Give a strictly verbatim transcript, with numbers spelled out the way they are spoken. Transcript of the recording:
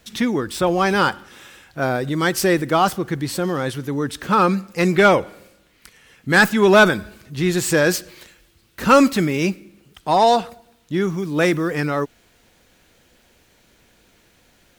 It's two words, so why not? Uh, you might say the gospel could be summarized with the words come and go. Matthew eleven, Jesus says, "Come to me, all you who labor and are